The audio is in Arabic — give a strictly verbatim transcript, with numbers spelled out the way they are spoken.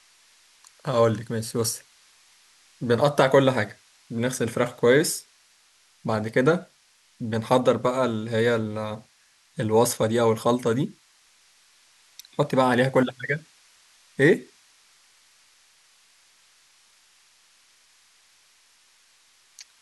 هقول لك ماشي بص. بنقطع كل حاجة، بنغسل الفراخ كويس. بعد كده بنحضر بقى اللي هي ال- الوصفة دي أو الخلطة دي. حطي بقى عليها كل حاجة. إيه؟